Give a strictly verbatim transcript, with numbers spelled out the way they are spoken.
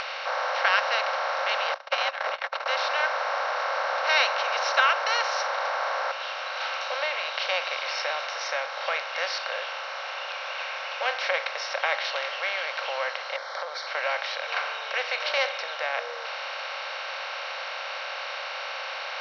Traffic, maybe a fan or an air conditioner? Hey, can you stop this? Well, maybe you can't get your sound to sound quite this good. One trick is to actually re-record in post-production. But if you can't do that,